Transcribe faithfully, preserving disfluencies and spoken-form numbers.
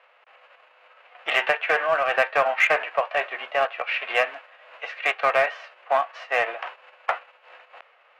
Il est actuellement le rédacteur en chef du portail de littérature chilienne escritores point c l.